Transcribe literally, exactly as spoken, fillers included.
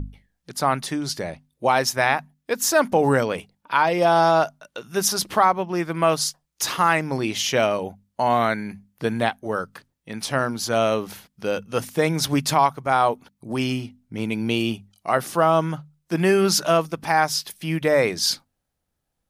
It's on Tuesday. Why is that? It's simple, really. I, uh, this is probably the most timely show on the network in terms of the, the things we talk about, we, meaning me, are from the news of the past few days.